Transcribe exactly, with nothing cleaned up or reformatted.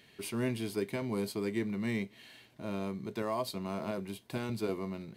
syringes they come with, so they give them to me. Uh, but they're awesome. I, I have just tons of them, and